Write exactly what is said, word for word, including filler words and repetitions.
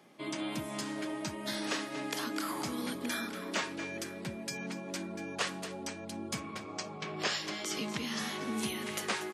Тебя нет.